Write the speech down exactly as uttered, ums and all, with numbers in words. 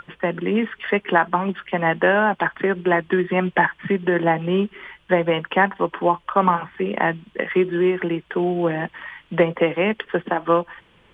stabilise, ce qui fait que la Banque du Canada, à partir de la deuxième partie de l'année vingt vingt-quatre, va pouvoir commencer à réduire les taux euh, d'intérêt. Puis ça, ça va